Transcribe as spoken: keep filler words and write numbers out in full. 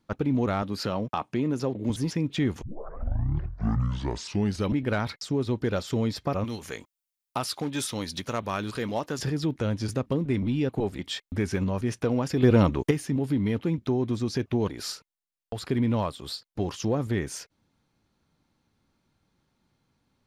Aprimorados são apenas alguns incentivos. Organizações a migrar suas operações para a nuvem. As condições de trabalho remotas resultantes da pandemia covid dezenove estão acelerando esse movimento em todos os setores. Os criminosos, por sua vez,